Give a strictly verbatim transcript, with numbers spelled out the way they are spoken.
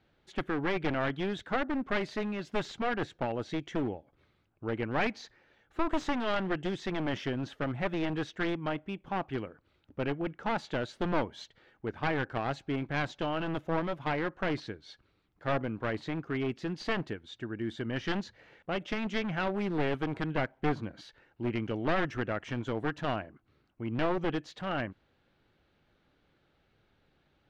Christopher Reagan argues carbon pricing is the smartest policy tool. Reagan writes, focusing on reducing emissions from heavy industry might be popular, but it would cost us the most, with higher costs being passed on in the form of higher prices. Carbon pricing creates incentives to reduce emissions by changing how we live and conduct business, leading to large reductions over time. We know that it's time